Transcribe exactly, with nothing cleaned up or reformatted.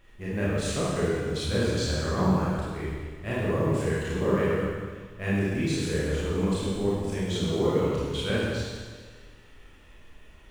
Yet never struck her that Miss Bessis had her own life to lead, and her own affairs to worry over, and that these affairs were the most important things in the world to Miss Bessis.